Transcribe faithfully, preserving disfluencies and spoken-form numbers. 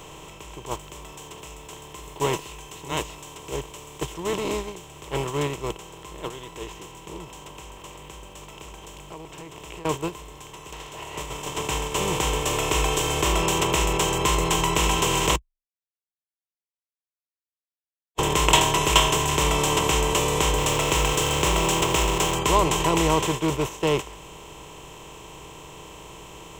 Super. Great. It's nice. Great. It's really easy and really good. Yeah, really tasty. Mm. I will take care of this. Ron, tell me how to do the steak.